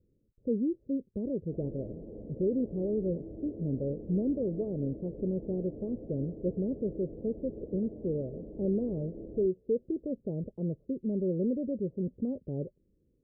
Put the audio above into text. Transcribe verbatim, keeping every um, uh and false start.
So you sleep better together. J D Power ranks Sleep Number number one in customer satisfaction with mattresses purchased in-store. And now, save fifty percent on the Sleep Number limited edition smart bed